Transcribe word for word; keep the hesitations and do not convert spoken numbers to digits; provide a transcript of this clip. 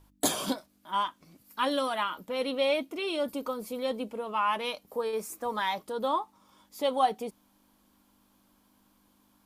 Ah, allora, per i vetri io ti consiglio di provare questo metodo. Se vuoi ti